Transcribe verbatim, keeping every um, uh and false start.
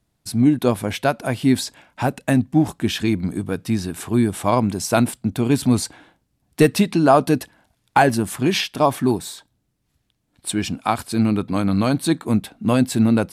Das Mühldorfer Stadtarchivs hat ein Buch geschrieben über diese frühe Form des sanften Tourismus. Der Titel lautet »Also frisch drauf los«. Zwischen achtzehnhundertneunundneunzig und neunzehnhundertsechsunddreißig